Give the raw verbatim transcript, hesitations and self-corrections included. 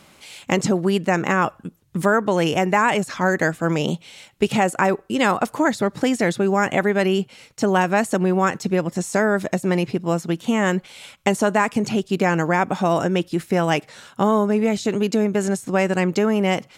and to weed them out verbally. And that is harder for me because I, you know, of course we're pleasers. We want everybody to love us and we want to be able to serve as many people as we can. And so that can take you down a rabbit hole and make you feel like, oh, maybe I shouldn't be doing business the way that I'm doing it.